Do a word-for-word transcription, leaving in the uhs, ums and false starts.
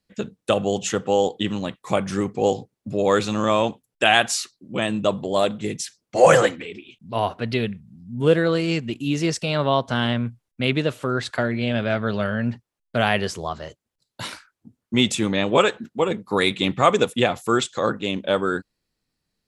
the double, triple, even like quadruple wars in a row, that's when the blood gets boiling, baby. Oh, but dude, literally the easiest game of all time. Maybe the first card game I've ever learned, but I just love it. Me too, man. What a what a great game. Probably the yeah first card game ever